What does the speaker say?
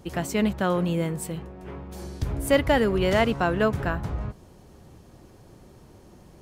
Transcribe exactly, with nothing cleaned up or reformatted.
aplicación estadounidense. Cerca de Vuhledar y Pavlovka,